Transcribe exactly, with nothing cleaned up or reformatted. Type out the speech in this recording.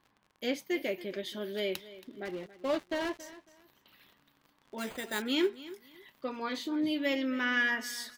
este que hay que resolver varias cosas, o este también. Como es un nivel más